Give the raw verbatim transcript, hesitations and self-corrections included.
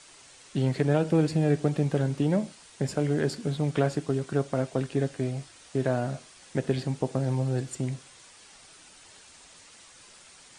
Y en general todo el cine de Quentin Tarantino es algo, es, es un clásico, yo creo, para cualquiera que quiera meterse un poco en el mundo del cine.